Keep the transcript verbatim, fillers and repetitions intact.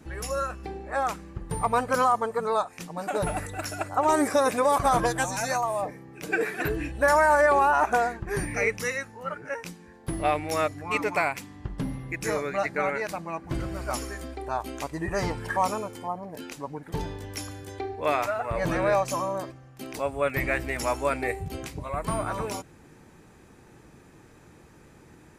Dewa. Ya, amankan lah, amankan lah, amankan. Amankan, wah, kasih sial wah. Dewa ya wah. Kait bae kurang eh. Wah, muak itu tah. Itu jika dia tambah punten tah. Tah, pati di deui kelanan, kelanan ya, sebelah punten. Wah, ya dewa soalnya. Babuan nih guys nih, babuan nih. Kalau aduh.